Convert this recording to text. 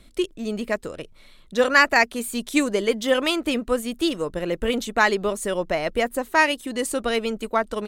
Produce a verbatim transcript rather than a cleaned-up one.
tutti gli indicatori. Giornata che si chiude leggermente in positivo per le principali borse europee. Piazza Affari chiude sopra i ventiquattro